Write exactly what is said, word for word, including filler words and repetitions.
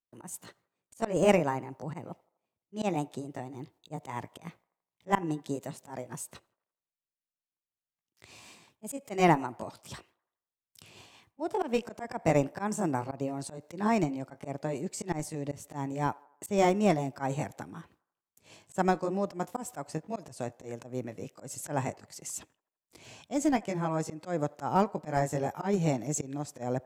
Se oli erilainen puhelu, mielenkiintoinen ja tärkeä. Lämmin kiitos tarinasta. Ja sitten elämänpohtia. Muutama viikko takaperin Kansanradioon soitti nainen, joka kertoi yksinäisyydestään ja se jäi mieleen kaihertamaan. Samoin kuin muutamat vastaukset muilta soittajilta viime viikkoisissa lähetyksissä. Ensinnäkin haluaisin toivottaa alkuperäiselle aiheen esiin nostajalle